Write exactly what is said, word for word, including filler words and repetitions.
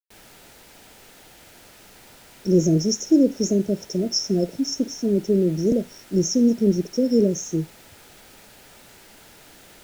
Les industries les plus importantes sont la construction automobile, les semi-conducteurs et l'acier.